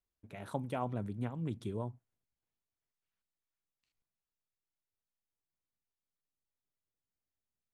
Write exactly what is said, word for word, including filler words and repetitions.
cả không cho ông làm việc nhóm thì chịu không?